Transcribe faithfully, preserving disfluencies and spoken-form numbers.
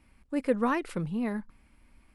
We could ride from here.